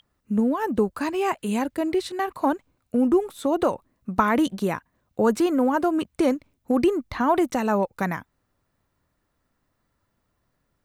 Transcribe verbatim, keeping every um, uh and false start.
ᱱᱚᱶᱟ ᱫᱳᱠᱟᱱ ᱨᱮᱭᱟᱜ ᱮᱭᱟᱨ ᱠᱚᱱᱰᱤᱥᱚᱱᱟᱨ ᱠᱷᱚᱱ ᱩᱰᱩᱠ ᱥᱚ ᱫᱚ ᱵᱟᱹᱲᱤᱡ ᱜᱮᱭᱟ ᱚᱡᱮ ᱱᱚᱶᱟ ᱫᱚ ᱢᱤᱫᱴᱟᱝ ᱦᱩᱰᱤᱧ ᱴᱷᱟᱶ ᱨᱮ ᱪᱟᱞᱟᱣᱚᱜ ᱠᱟᱱᱟ ᱾